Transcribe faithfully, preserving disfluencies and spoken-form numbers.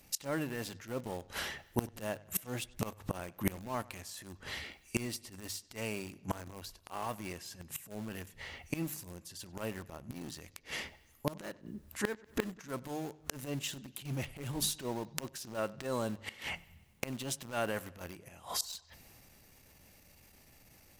started as a dribble with that first book by Greil Marcus, who is to this day my most obvious and formative influence as a writer about music. Well, that drip and dribble eventually became a hailstorm of books about Dylan and just about everybody else.